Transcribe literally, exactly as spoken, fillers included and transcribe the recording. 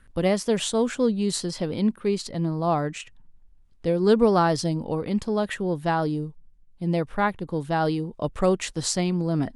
But as their social uses have increased and enlarged, their liberalizing or intellectual value and their practical value approach the same limit.